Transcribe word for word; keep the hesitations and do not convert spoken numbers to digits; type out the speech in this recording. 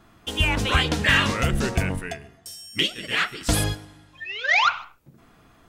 Daffy. Right now. Daffy Daffy. Meet the Daffies.